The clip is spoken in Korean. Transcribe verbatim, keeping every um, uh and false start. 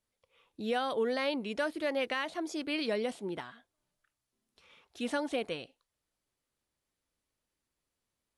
이어 온라인 리더 수련회가 삼십 일 열렸습니다. 기성세대